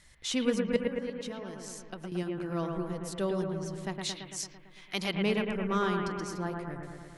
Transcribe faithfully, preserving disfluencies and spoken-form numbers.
She was bitterly jealous of the young girl who had stolen his affections, and had made up her mind to dislike her.